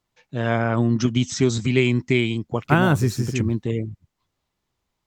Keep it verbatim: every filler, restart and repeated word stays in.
eh, un giudizio svilente in qualche ah, modo, sì, semplicemente... Sì, sì.